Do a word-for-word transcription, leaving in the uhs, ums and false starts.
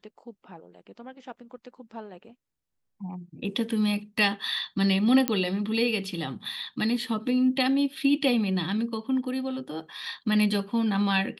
করতে খুব ভালো লাগে। তোমার কি শপিং করতে খুব ভালো লাগে? হ্যাঁ, এটা তুমি একটা মানে মনে করলে আমি ভুলেই গেছিলাম। মানে শপিংটা আমি ফ্রি টাইমে না, আমি কখন করি বলো তো, মানে যখন আমার